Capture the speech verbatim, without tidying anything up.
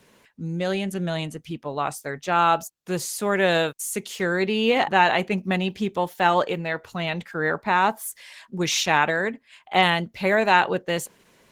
Millions and millions of people lost their jobs. The sort of security that I think many people felt in their planned career paths was shattered. And pair that with this